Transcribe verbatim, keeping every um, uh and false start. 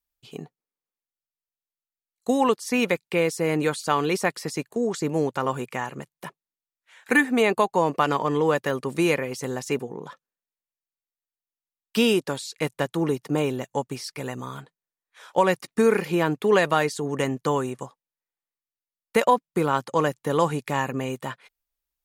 Kuulut siivekkeeseen, jossa on lisäksesi kuusi muuta lohikäärmettä. Ryhmien kokoonpano on lueteltu viereisellä sivulla. Kiitos, että tulit meille opiskelemaan. Olet Pyrhian tulevaisuuden toivo. Te oppilaat olette lohikäärmeitä,